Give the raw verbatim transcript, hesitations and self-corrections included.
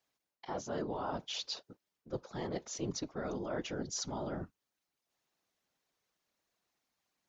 As I watched, the planet seemed to grow larger and smaller.